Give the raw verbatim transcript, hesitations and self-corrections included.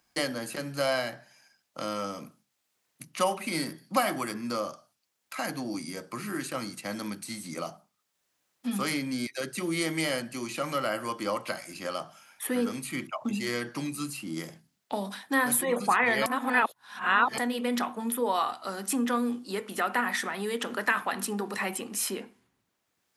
现呢，现在呃，招聘外国人的态度也不是像以前那么积极了，所嗯，以你的就业面就相对来说比较窄一些了，所以只能去找一嗯。些中资企业。哦，那那中所以华人的资企业，话在那边找工作，呃，竞争也比较大，是吧？因为整个大环境都不太景气。